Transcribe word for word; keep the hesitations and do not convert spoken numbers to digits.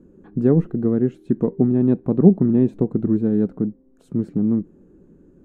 девушка говорит, что типа у меня нет подруг, у меня есть только друзья. Я такой, в смысле, ну...